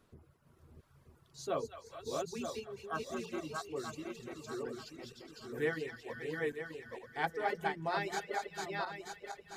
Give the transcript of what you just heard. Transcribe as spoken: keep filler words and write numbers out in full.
So, sweeping our unpaid slurs is very important. Very, very important. After I do my step count,